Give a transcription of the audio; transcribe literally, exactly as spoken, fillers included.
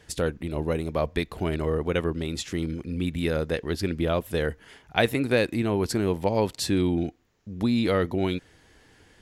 start, you know, writing about Bitcoin or whatever mainstream media that is going to be out there. I think that, you know, it's going to evolve to, we are going